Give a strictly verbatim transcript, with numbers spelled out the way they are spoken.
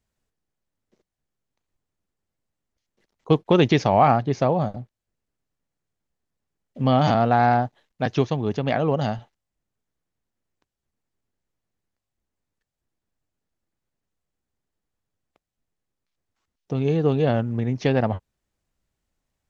cố, cố tình chơi xỏ hả, chơi xấu hả? Mà hả là là chụp xong gửi cho mẹ nó luôn hả? Tôi nghĩ tôi nghĩ là mình nên chơi ra làm